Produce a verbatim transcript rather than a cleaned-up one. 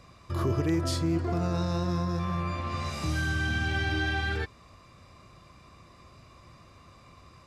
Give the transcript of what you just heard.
করেছি পার।